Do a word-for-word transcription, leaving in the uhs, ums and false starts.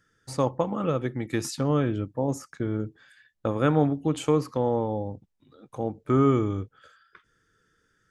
sort pas mal avec mes questions et je pense que il y a vraiment beaucoup de choses qu'on qu'on peut